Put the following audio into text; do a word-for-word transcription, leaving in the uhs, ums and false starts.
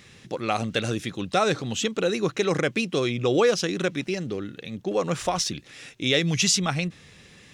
por las, ante las dificultades, como siempre digo, es que lo repito y lo voy a seguir repitiendo. En Cuba no es fácil y hay muchísima gente